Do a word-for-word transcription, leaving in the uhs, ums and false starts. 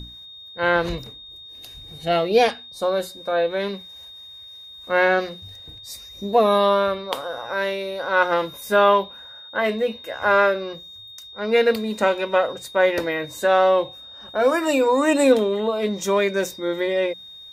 Um, so yeah, so let's dive in. Um, um, I, um, so, I think, um, I'm gonna be talking about Spider-Man. So, I really, really enjoyed this movie.